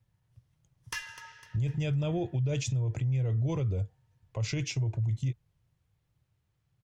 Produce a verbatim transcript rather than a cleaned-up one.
Нет ни одного удачного примера города, пошедшего по пути